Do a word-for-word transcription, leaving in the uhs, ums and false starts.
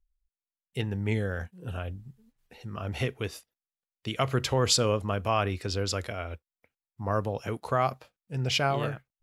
in the mirror, and I, I'm hit with the upper torso of my body because there's like a marble outcrop in the shower. Yeah.